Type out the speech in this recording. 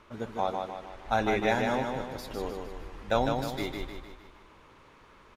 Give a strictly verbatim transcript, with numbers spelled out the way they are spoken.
the call. Ali ran out of the store, down the street.